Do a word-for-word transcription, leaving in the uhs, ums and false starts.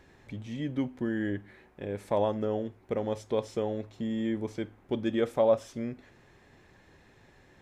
pedido, por é, falar não para uma situação que você poderia falar sim.